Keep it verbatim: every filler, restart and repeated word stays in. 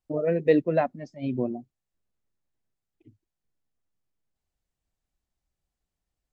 Moral बिल्कुल आपने सही बोला।